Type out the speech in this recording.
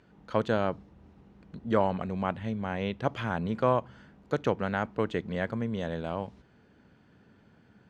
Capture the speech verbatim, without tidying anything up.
เขาจะยอมอนุมัติให้ไหมถ้าผ่านนี่ก็ก็จบแล้วนะโปรเจกต์เนี้ยก็ไม่มีอะไรแล้ว